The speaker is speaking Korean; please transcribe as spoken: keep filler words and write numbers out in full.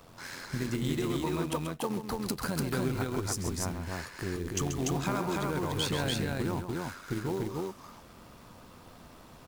근데 이제 이력을 보면 좀, 좀 독특한 이력을 갖고 있습니다. 그, 그 조 할아버지가 러시아인이고요. 그리고, 그리고